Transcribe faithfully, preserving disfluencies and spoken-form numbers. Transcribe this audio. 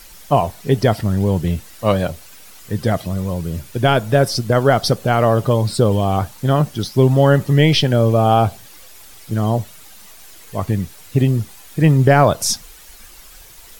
Oh, it definitely will be. Oh, yeah. It definitely will be. But that that's that wraps up that article. So, uh, you know, just a little more information of, uh, you know, fucking hidden, hidden ballots.